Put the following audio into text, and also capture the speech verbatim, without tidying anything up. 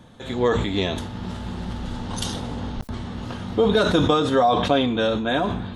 Make it work again. We've got the buzzer all cleaned up now.